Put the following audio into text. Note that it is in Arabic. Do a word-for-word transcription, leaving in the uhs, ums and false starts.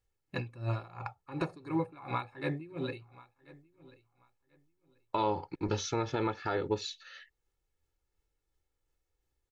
انت عندك تجربة في- مع الحاجات دي ولا ايه؟ اه بس انا فاهمك حاجه. بص،